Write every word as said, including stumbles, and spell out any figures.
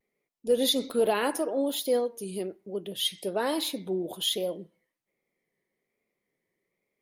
Der is in kurator oansteld dy't him oer de sitewaasje bûge sil.